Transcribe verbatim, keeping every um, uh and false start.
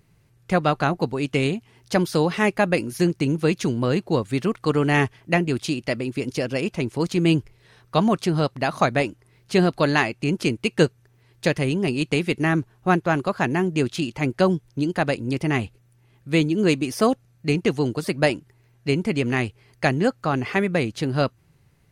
Theo báo cáo của Bộ Y tế, trong số hai ca bệnh dương tính với chủng mới của virus corona đang điều trị tại Bệnh viện Chợ Rẫy, Thành phố Hồ Chí Minh, có một trường hợp đã khỏi bệnh, trường hợp còn lại tiến triển tích cực, cho thấy ngành y tế Việt Nam hoàn toàn có khả năng điều trị thành công những ca bệnh như thế này. Về những người bị sốt đến từ vùng có dịch bệnh, đến thời điểm này, cả nước còn hai mươi bảy trường hợp.